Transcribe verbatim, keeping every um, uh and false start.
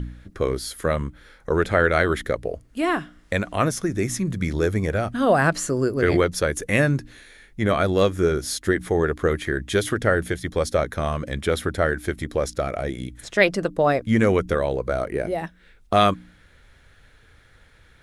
posts from a retired Irish couple. Yeah. And honestly, they seem to be living it up. Oh, absolutely. Their websites. And, you know, I love the straightforward approach here. just retired fifty plus dot com and just retired fifty plus dot I E. Straight to the point. You know what they're all about, yeah. Yeah. Um,